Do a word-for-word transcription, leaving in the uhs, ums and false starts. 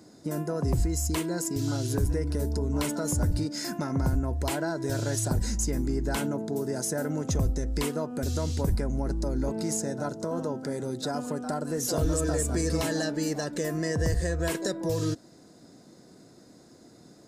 Yendo difíciles y más desde que tú no estás aquí. Mamá no para de rezar, si en vida no pude hacer mucho te pido perdón, porque muerto lo quise dar todo, pero ya fue tarde. Solo le pido aquí a la vida que me deje verte por